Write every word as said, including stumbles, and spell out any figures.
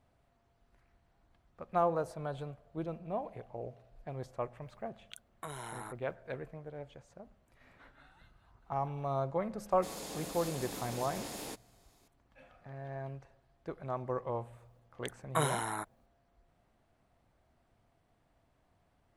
But now let's imagine we don't know it all, and we start from scratch. Uh. Can we forget everything that I've just said? I'm uh, going to start recording the timeline and do a number of clicks in here. Uh.